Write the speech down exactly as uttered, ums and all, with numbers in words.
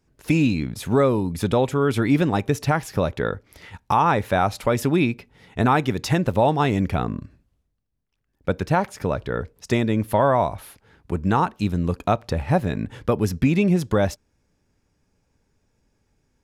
thieves, rogues, adulterers, or even like this tax collector. I fast twice a week, and I give a tenth of all my income." But the tax collector, standing far off, would not even look up to heaven, but was beating his breast